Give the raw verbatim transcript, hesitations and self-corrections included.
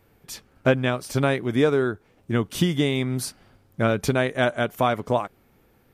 announced tonight with the other, you know, key games uh, tonight at, at five o'clock.